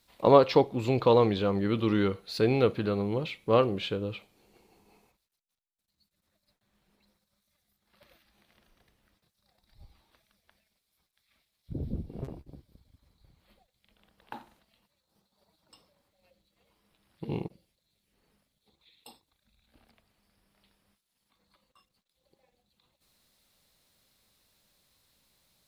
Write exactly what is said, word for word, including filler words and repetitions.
Ama çok uzun kalamayacağım gibi duruyor. Senin ne planın var? Var mı bir şeyler? Hmm.